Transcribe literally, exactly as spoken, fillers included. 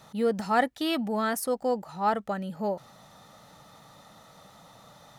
यो धर्के ब्वाँसोको घर पनि हो।